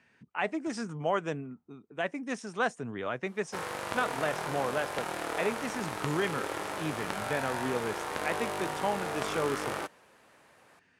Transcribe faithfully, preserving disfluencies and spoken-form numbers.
I think this is more than. I think this is less than real. I think this is not less, more or less, but I think this is grimmer even than a realistic. I think the tone of the show is